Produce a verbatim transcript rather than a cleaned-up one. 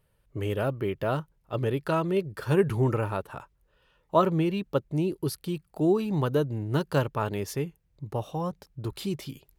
मेरा बेटा अमेरिका में घर ढूंढ रहा था और मेरी पत्नी उसकी कोई मदद न कर पाने से बहुत दुखी थी।